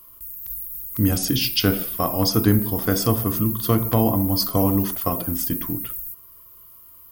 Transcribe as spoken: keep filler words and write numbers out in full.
Mjassischtschew war außerdem Professor für Flugzeugbau am Moskauer Luftfahrtinstitut.